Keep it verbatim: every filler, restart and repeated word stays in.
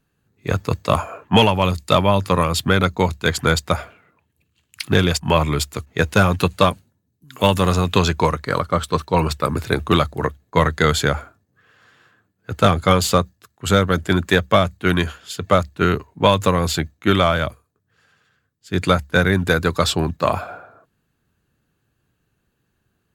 Ja tota, me ollaan valittu tämä Val Thorens meidän kohteeksi näistä neljästä mahdollisesta. Ja tämä on tota, Val Thorens on tosi korkealla, kaksituhattakolmesataa metrin kyläkorkeus. Ja, ja tämä on kanssa, kun Serpentinitie päättyy, niin se päättyy Val Thorensin kylään ja siitä lähtee rinteet joka suuntaan.